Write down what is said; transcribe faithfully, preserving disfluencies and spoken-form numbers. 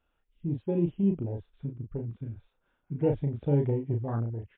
"She is very heedless," said the princess, addressing Sergei Ivanovich.